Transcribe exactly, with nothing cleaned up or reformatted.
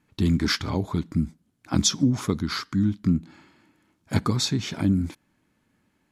den Gestrauchelten, ans Ufer gespülten, ergoss sich ein